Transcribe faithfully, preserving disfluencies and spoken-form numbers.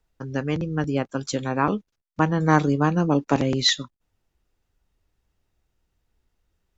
Amb el comandament immediat del general van anar arribant a Valparaíso.